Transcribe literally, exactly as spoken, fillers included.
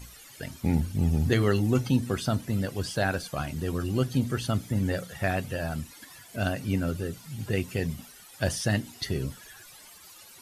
thing. Mm-hmm. They were looking for something that was satisfying. They were looking for something that had, um, uh, you know, that they could assent to.